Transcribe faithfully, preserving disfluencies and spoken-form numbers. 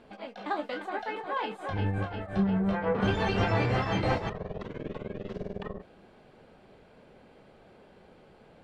Elephants are afraid of mice.